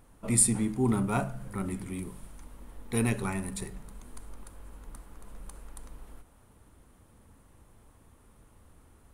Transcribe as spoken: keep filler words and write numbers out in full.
T C P port number twenty-three. Then client check.